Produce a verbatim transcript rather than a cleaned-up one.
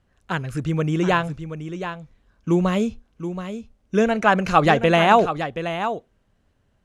อ่านหนังสือพิมพ์วันนี้หรือยังพิมพ์วันนี้หรือยังรู้ไหมรู้ไหมเรื่องนั้นกลายเป็นข่าวใหญ่ไปแล้วข่าวใหญ่ไปแล้ว